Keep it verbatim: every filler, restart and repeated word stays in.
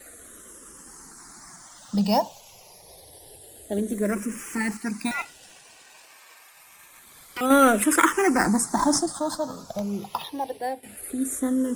بجد؟ طب انت جربتي الصوصات التركية؟ اه صوص احمر بقى، بس بحس الصوص ال- الاحمر ده فيه سن